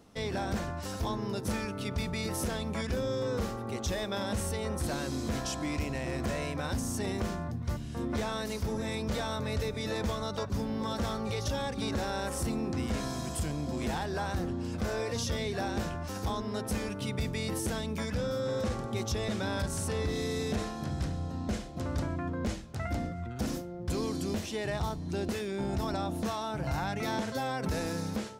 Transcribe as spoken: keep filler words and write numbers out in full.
Eyler, anlatır ki bir bilsen gülüp geçemezsin. Sen hiçbirine değmezsin. Yani bu hengamede bile bana dokunmadan geçer gidersin diyeyim. Bütün bu yerler öyle şeyler anlatır ki bir bilsen gülüp geçemezsin. Durduk yere atladığın o laflar her yerlerde